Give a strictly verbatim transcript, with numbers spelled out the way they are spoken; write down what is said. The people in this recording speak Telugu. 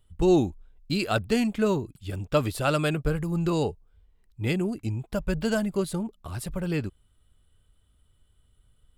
అబ్బో! ఈ అద్దె ఇంట్లో ఎంత విశాలమైన పెరడు ఉందో. నేను ఇంత పెద్ద దాని కోసం ఆశ పడలేదు!